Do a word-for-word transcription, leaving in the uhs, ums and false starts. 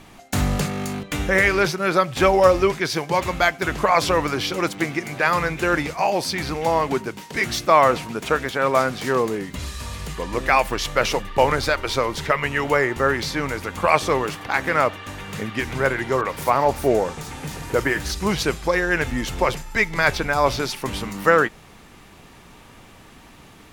Hey, hey, listeners, I'm Joe R. Lucas, and welcome back to The Crossover, the show that's been getting down and dirty all season long with the big stars from the Turkish Airlines EuroLeague. But look out for special bonus episodes coming your way very soon as The Crossover is packing up and getting ready to go to the Final Four. There'll be exclusive player interviews plus big match analysis from some very